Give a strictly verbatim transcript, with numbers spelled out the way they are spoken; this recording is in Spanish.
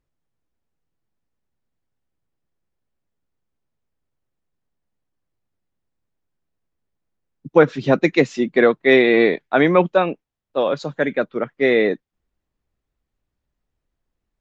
Pues fíjate que sí, creo que a mí me gustan todas esas caricaturas que